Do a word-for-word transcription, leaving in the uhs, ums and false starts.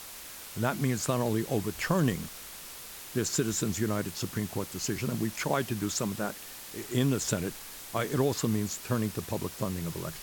And that means not only overturning the Citizens United Supreme Court decision, and we've tried to do some of that in the Senate, uh, it also means turning to public funding of elections.